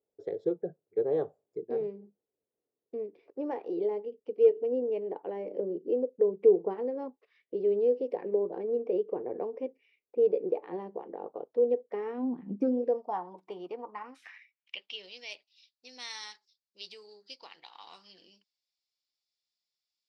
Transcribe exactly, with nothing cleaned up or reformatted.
Sản xuất đó, có thấy hông? Chính xác. Ừm. Ừm, nhưng mà ý là cái cái việc mà nhìn nhận đó là ở cái mức độ chủ quan, đúng không? Ví dụ như khi cán bộ đó nhìn thấy quán đó đông khách thì đánh giá là quán đó có thu nhập cao, áng chừng tầm khoảng một tỷ trên một năm, cái kiểu như vậy. Nhưng mà ví dụ cái quán đó, ừm